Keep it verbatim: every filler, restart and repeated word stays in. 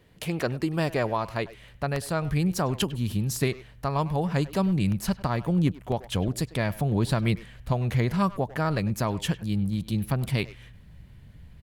傾緊啲咩嘅話題，但係相片就足以顯示特朗普喺今年七大工業國組織嘅峰會上面，同其他國家領袖出現意見分歧。